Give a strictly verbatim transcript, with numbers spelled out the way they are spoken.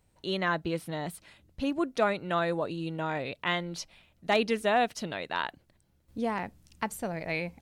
in our business, people don't know what you know, and they deserve to know that. Yeah, absolutely.